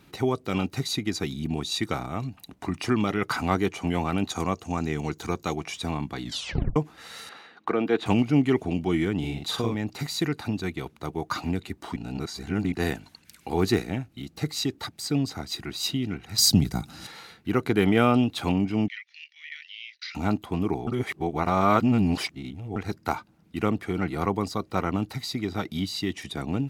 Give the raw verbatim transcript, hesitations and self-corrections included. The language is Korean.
태웠다는 택시기사 이모 씨가 불출마를 강하게 종용하는 전화통화 내용을 들었다고 주장한 바 있습니다. 그런데 정준길 공보위원이 처음엔 택시를 탄 적이 없다고 강력히 부인한 것을 했는데 어제 이 택시 탑승 사실을 시인을 했습니다. 이렇게 되면 정준길 공보위원이 강한 톤으로 와라는 을 했다. 이런 표현을 여러 번 썼다라는 택시기사 이 씨의 주장은